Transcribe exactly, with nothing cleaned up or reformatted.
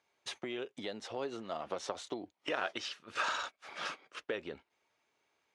Spiel Jens Heusener. Was sagst du? Ja, ich... Belgien.